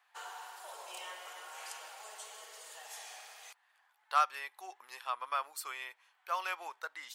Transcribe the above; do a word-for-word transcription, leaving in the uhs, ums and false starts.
ဒါပြင်ကို့အမြင်ဟာမမှန်ဘူးဆိုရင်ပြောင်းလဲဖို့တတိ